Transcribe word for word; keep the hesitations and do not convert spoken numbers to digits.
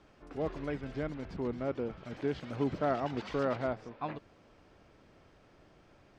Welcome, ladies and gentlemen, to another edition of Hoops High. I'm Latrell Hassel. I'm